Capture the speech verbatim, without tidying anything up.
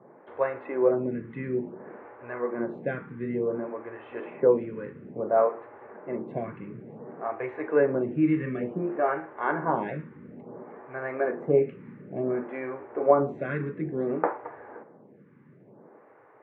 explain to you what I'm going to do, and then we're going to stop the video, and then we're going to just show you it without any talking. Uh, basically, I'm going to heat it in my heat gun on high, and then I'm going to take, and I'm going to do the one side with the green,